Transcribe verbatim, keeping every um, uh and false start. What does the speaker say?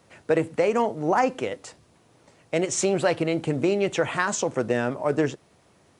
But if they don't like it, and it seems like an inconvenience or hassle for them, or there's